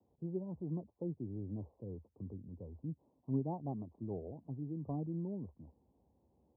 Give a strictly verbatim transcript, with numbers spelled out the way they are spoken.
is without as much faith as is necessary for complete negation, and without that much law as is implied in lawlessness.